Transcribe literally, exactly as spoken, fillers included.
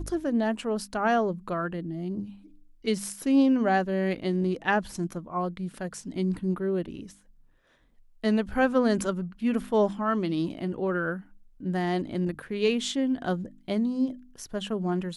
to the natural style of gardening is seen rather in the absence of all defects and incongruities, in the prevalence of a beautiful harmony and order, than in the creation of any special wonders